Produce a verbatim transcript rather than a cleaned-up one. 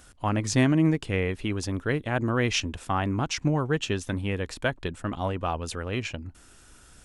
On examining the cave, he was in great admiration to find much more riches than he had expected from Ali Baba's relation.